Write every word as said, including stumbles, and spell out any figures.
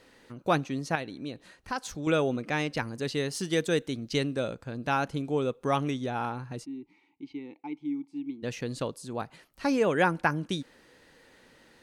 冠军赛里面，他除了我们刚才讲的这些世界最顶尖的，可能大家听过的 Brownlee 啊，还是一些 I T U 知名的选手之外，他也有让当地